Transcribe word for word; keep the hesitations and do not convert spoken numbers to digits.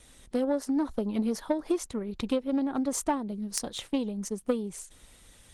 There was nothing in his whole history to give him an understanding of such feelings as these.